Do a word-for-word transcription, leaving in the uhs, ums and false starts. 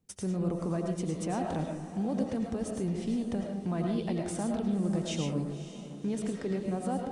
Сынову руководителя театра «Мода Темпеста Инфинита» Марии Александровны Логачевой. Несколько лет назад